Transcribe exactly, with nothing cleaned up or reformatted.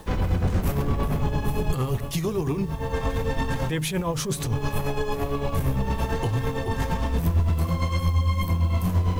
কি হলো অরুণ? দেবসেন অসুস্থ।